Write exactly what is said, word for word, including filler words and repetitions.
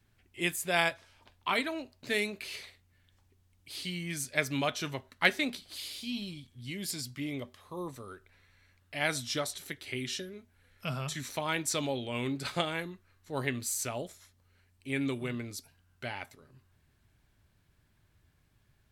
It's that I don't think he's as much of a... I think he uses being a pervert as justification uh-huh. to find some alone time for himself in the women's bathroom.